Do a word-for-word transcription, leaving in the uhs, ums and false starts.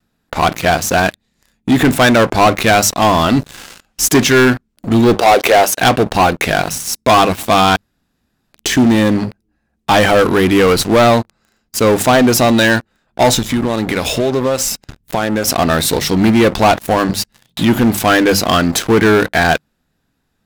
podcasts at. You can find our podcasts on Stitcher, Google Podcasts, Apple Podcasts, Spotify, TuneIn, iHeartRadio as well. So find us on there. Also, if you want to get a hold of us, find us on our social media platforms. You can find us on Twitter at